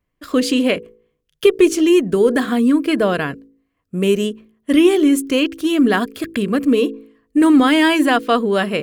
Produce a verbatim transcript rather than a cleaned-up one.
خوشی ہے کہ پچھلی دو دہائیوں کے دوران میری ریئل اسٹیٹ کی املاک کی قیمت میں نمایاں اضافہ ہوا ہے۔